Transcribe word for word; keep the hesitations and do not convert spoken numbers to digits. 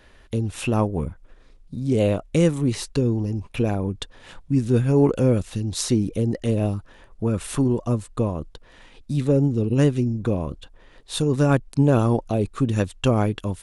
and flower, yea, every stone and cloud, with the whole earth and sea and air, were full of God, even the living God, so that now I could have died of